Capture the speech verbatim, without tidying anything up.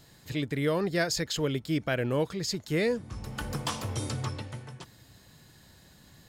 Αθλητριών για σεξουαλική παρενόχληση και